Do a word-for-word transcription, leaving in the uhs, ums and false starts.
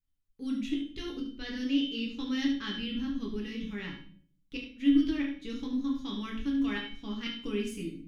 উদ্বৃত্ত উৎপাদনে এই সময়ত আৱিৰ্ভাৱ হ'বলৈ ধৰা কেন্দ্ৰীভূত ৰাজ্যসমূহক সমৰ্থন কৰাত সহায় কৰিছিল।